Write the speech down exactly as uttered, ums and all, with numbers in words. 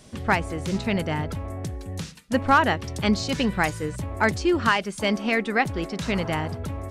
Prices in Trinidad. The product and shipping prices are too high to send hair directly to Trinidad.